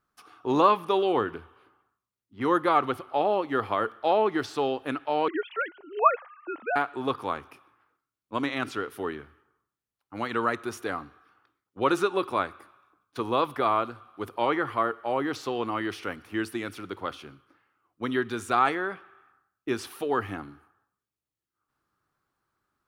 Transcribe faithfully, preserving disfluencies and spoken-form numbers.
Love the Lord, your God, with all your heart, all your soul, and all your strength. What does that look like? Let me answer it for you. I want you to write this down. What does it look like to love God with all your heart, all your soul, and all your strength? Here's the answer to the question. When your desire is for him.